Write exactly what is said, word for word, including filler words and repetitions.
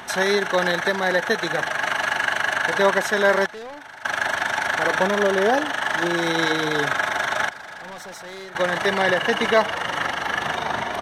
Seguir con el tema de la estética. Yo tengo que hacer el R T O para ponerlo legal y vamos a seguir con el tema de la estética.